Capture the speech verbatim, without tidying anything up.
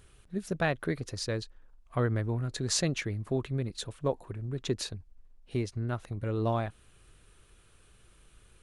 But if the bad cricketer says, "I remember when I took a century in forty minutes off Lockwood and Richardson," he is nothing but a liar.